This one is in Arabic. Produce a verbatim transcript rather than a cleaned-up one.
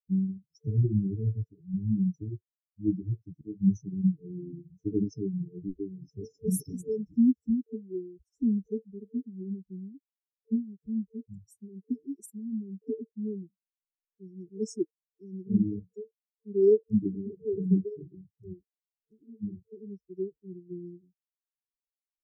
استغل الموضوع ده في إن أنا نشوف فيديوهات كتير مثلا أو حاجة مثلا موجودة بس مثلا أصلا في في سلمتات برضه معينة كمان فيها كونتات في منطقة اسمها منطقة نوم يعني رسل يعني المنطقة دي قريبة من المنطقة الفضاء المنطقة الفضاء